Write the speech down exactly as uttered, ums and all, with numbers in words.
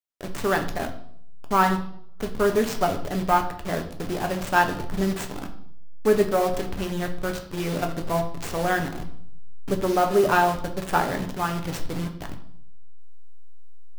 of Taranto, trying the further slope, and brought the carriage to the other side of the peninsula, where the girls obtained their first view of the Gulf of Salerno, with the lovely Isles of the Sirens lying just beneath them.